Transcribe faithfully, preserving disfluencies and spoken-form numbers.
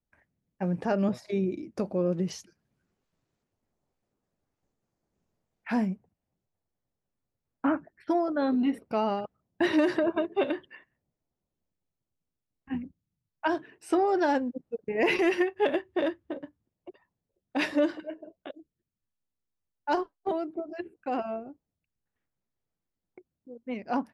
多分楽しいところでした。はい。あ、そうなんですか。はい。あ、そうなんですね。あ、ほんとですか？そうね、あ